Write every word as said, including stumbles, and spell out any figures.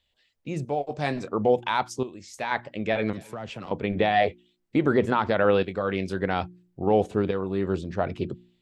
These bullpens are both absolutely stacked, and getting them fresh on opening day. If Bieber gets knocked out early, the Guardians are going to roll through their relievers and try to keep it